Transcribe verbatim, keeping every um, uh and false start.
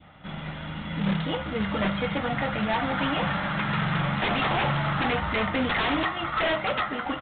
देखिए बिल्कुल अच्छे से बनकर तैयार हो गई है। अभी हम एक प्लेट पे निकाल लेंगे इस तरह से बिल्कुल